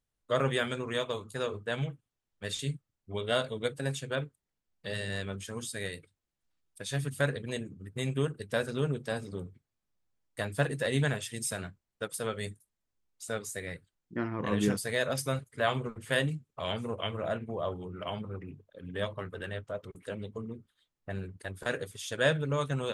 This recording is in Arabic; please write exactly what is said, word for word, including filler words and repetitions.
جرب يعملوا رياضه وكده قدامه. ماشي. وجا- وجاب ثلاث شباب آه ما بيشربوش سجاير. فشاف الفرق بين الاثنين دول، الثلاثه دول والثلاثه دول، كان فرق تقريبا عشرين سنه. ده بسبب ايه؟ بسبب السجاير. يا نهار يعني بيشرب ابيض. سجاير اصلا تلاقي عمره الفعلي او عمره عمر قلبه او العمر ال- اللياقه البدنيه بتاعته والكلام ده كله، كان كان فرق في الشباب اللي هو كانوا